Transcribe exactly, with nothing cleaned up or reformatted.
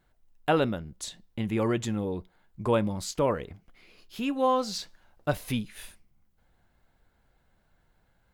element in the original Goemon story. He was a thief.